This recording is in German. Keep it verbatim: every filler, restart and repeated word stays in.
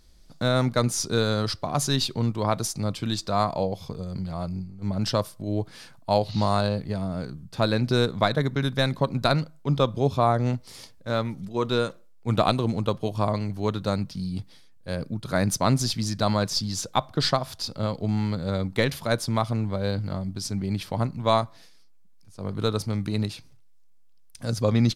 ähm, ganz äh, spaßig und du hattest natürlich da auch ähm, ja, eine Mannschaft, wo auch mal ja, Talente weitergebildet werden konnten. Dann unter Bruchhagen ähm, wurde, unter anderem unter Bruchhagen wurde dann die äh, U dreiundzwanzig, wie sie damals hieß, abgeschafft, äh, um äh, Geld frei zu machen, weil ja, ein bisschen wenig vorhanden war. Jetzt aber wieder das mit dem wenig. Es war wenig